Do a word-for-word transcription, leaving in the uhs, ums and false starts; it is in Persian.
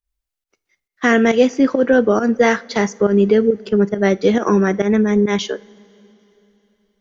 خرمگسی خود را به آن زخم چسبانیده بود که متوجه آمدن من نشد.